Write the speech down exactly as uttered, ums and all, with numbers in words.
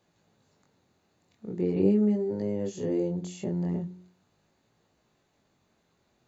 беременные женщины